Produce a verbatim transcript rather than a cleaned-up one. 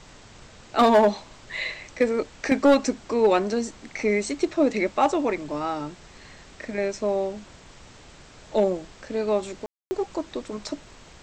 어, 그래서 그거 듣고 완전 시- 그 시티팝에 되게 빠져버린 거야. 그래서, 어, 그래가지고 한국 것도 좀